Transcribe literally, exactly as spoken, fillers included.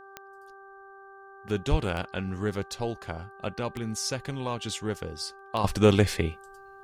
The Dodder and River Tolka are Dublin's second largest rivers, after the Liffey.